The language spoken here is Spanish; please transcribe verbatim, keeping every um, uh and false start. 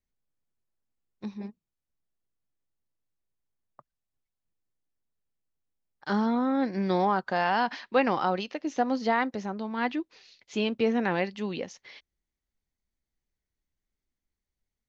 Ujú. Ah, no, acá, bueno, ahorita que estamos ya empezando mayo, sí empiezan a haber lluvias.